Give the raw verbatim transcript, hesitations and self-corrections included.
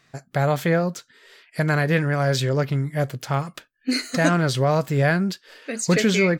Battlefield, and then I didn't realize you're looking at the top down as well at the end, it's which tricky. was really